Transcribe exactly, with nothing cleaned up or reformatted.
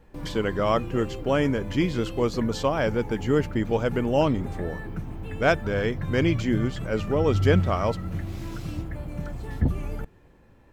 synagogue to explain that Jesus was the Messiah that the Jewish people had been longing for. That day, many Jews, as well as Gentiles,